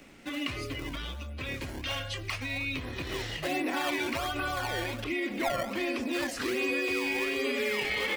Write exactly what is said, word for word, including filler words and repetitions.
And how you don't know how to keep your business clean.